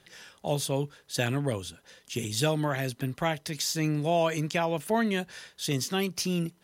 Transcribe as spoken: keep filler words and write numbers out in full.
Also, Santa Rosa. Jay Zellmer has been practicing law in California since nineteen